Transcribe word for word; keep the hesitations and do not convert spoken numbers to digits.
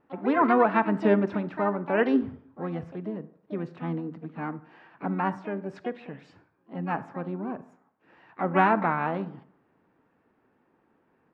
Like, we don't know what happened to him between twelve and thirty. Well, yes, we did. He was training to become a master of the scriptures, and that's what he was. A rabbi